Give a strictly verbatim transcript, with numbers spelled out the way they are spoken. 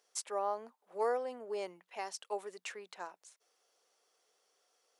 Strong, whirling wind passed over the treetops.